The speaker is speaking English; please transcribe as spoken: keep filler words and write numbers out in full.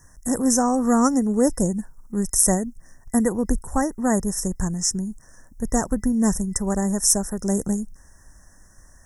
"It was all wrong and wicked," Ruth said, "and it will be quite right if they punish me, but that would be nothing to what I have suffered lately."